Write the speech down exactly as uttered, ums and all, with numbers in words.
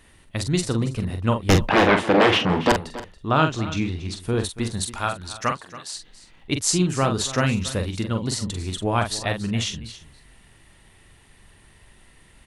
As Mister Lincoln had not yet paid her fallacial debt, largely due to his first business partner's drunkenness, it seems rather strange that he did not listen to his wife's admonitions.